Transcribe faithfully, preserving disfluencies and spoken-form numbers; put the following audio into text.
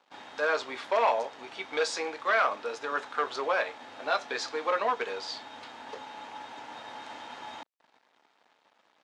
that as we fall, we keep missing the ground as the Earth curves away. And that's basically what an orbit is.